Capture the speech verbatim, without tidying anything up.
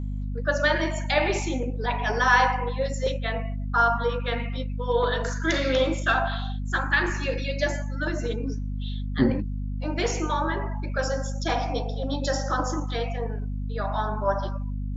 Because when it's everything like a live music and public and people and screaming, so sometimes you, you're just losing. And in this moment, because it's technique, you need just concentrate on your own body.